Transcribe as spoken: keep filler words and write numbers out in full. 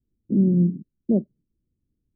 อืมแบบ